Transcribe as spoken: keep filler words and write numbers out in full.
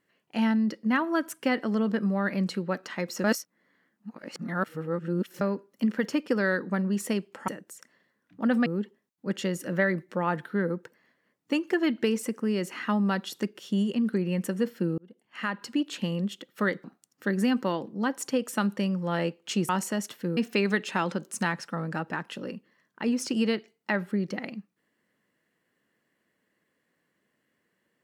And now let's get a little bit more into what types of so in particular, when we say process, one of my food, which is a very broad group, think of it basically as how much the key ingredients of the food had to be changed for it. For example, let's take something like cheese, processed food. My favorite childhood snacks growing up, actually. I used to eat it every day.